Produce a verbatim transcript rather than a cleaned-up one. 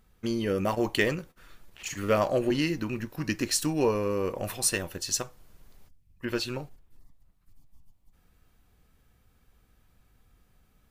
famille euh, marocaine, tu vas envoyer donc du coup des textos euh, en français en fait, c'est ça? Plus facilement?